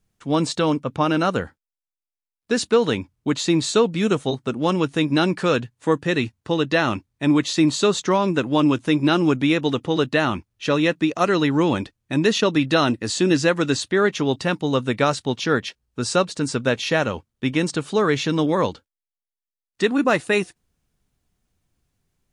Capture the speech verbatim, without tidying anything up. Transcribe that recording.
one stone upon another. This building, which seems so beautiful that one would think none could, for pity, pull it down, and which seems so strong that one would think none would be able to pull it down, shall yet be utterly ruined, and this shall be done as soon as ever the spiritual temple of the Gospel Church, the substance of that shadow, begins to flourish in the world. Did we by faith